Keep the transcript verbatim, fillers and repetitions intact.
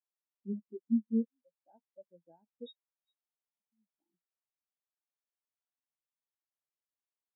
nicht so ungut, dass das, was er sagt,